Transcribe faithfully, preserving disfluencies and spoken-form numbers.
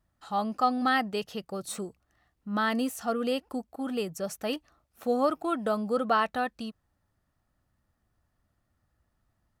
हङकङमा देखेको छु, मानिसहरूले कुकुरले जस्तै फोहोरको डङ्गुरबाट टिपेर खान्छन्।